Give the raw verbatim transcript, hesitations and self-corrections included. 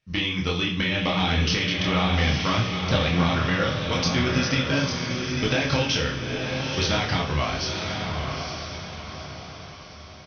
Being the lead man behind changing to an odd man front, telling Ron Rivera what to do with his defense, but that culture was not compromised.